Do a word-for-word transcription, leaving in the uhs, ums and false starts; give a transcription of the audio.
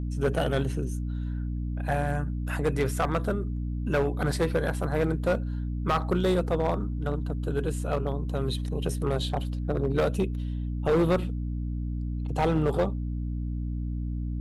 داتا اناليسز آه الحاجات دي. بس عامه لو انا شايف يعني احسن حاجه ان انت مع الكليه طبعا لو انت بتدرس، او لو انت مش بتدرس مش عارف تفهم دلوقتي، however تتعلم لغه